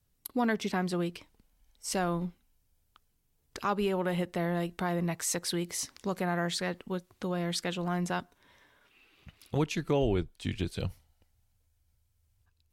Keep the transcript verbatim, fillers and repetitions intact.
one or two times a week. So I'll be able to hit there like probably the next six weeks, looking at our schedule with the way our schedule lines up. What's your goal with jiu-jitsu?